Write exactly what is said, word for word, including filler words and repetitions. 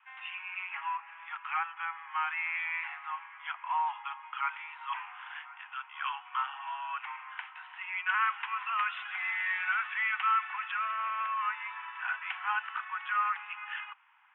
تیری و یه قلب مریض و یه آه غلیظ و یه دنیا محالی تو سینه‌ام گذاشتی. رفیقم کجایی؟ طبیبت کجایی؟